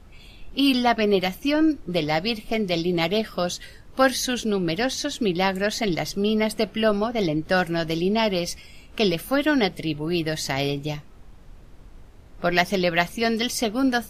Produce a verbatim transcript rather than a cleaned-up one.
y la veneración de la Virgen de Linarejos por sus numerosos milagros en las minas de plomo del entorno de Linares que le fueron atribuidos a ella. Por la celebración del segundo